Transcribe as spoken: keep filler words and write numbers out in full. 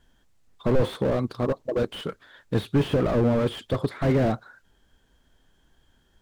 خلاص، هو انت خلاص ما بقتش سبيشال او ما بقتش بتاخد حاجه